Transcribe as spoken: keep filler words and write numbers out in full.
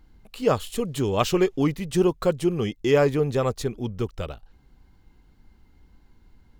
কি আশ্চর্য, আসলে ঐতিহ্য রক্ষার জন্যই এ আয়োজন জানাচ্ছেন উদ্যোক্তারা।